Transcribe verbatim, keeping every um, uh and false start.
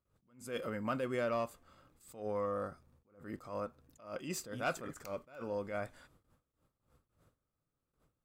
Wednesday, I mean Monday we had off for whatever you call it, uh, Easter. Easter. That's what it's called. That little guy.